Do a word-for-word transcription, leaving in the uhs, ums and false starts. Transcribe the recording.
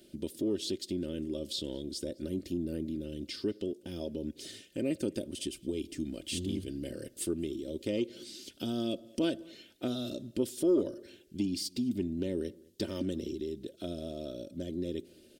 before sixty-nine Love Songs, that nineteen ninety-nine triple album, and I thought that was just way too much mm-hmm. Stephen Merritt for me, okay? Uh, but uh, before the Stephen Merritt dominated uh, Magnetic